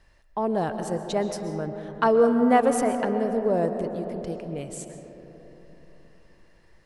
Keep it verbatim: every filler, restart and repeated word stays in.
Honour as a gentleman, I will never say another word that you can take amiss.